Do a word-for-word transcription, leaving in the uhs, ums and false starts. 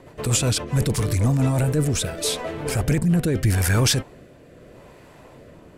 σας με το προτινόμενο ραντεβού σας. Θα πρέπει να το επιβεβαιώσετε